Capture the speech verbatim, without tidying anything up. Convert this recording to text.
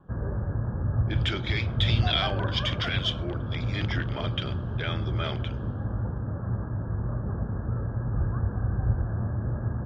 It took eighteen hours to transport the injured Mata down the mountain.